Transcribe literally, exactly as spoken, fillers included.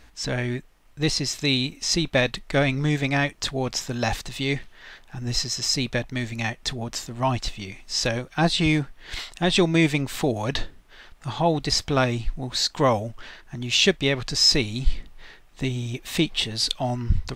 So this is the seabed going moving out towards the left of you, and this is the seabed moving out towards the right of you. So as you as you're moving forward, the whole display will scroll and you should be able to see the features on the